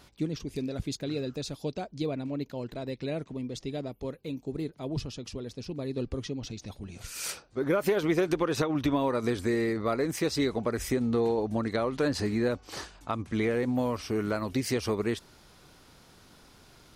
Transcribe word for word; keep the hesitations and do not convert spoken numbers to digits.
y una instrucción de la Fiscalía del T S J llevan a Mónica Oltra a declarar como investigada por encubrir abusos sexuales de su marido el próximo seis de julio. Gracias, Vicente, por esa última hora. Desde Valencia sigue compareciendo Mónica Oltra. Enseguida ampliaremos la noticia sobre esto.